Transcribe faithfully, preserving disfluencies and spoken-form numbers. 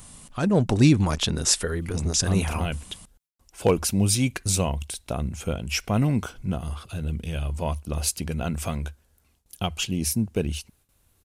I don't believe much in this fairy business anyhow. Volksmusik sorgt dann für Entspannung nach einem eher wortlastigen Anfang. Abschließend berichten